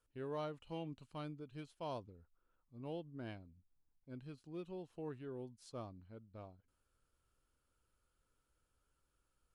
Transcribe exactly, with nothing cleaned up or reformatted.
He arrived home to find that his father, an old man, and his little four-year-old son had died.